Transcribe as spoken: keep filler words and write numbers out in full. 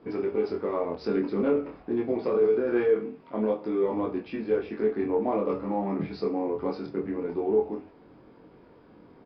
conferință de presă ca selecționer. Din punctul de vedere, am luat, am luat decizia și cred că e normală, dacă nu am reușit să mă clasez pe primele două locuri.